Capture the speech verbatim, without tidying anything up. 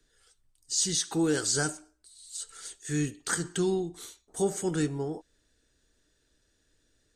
Sisko ersatz fut très tôt profondément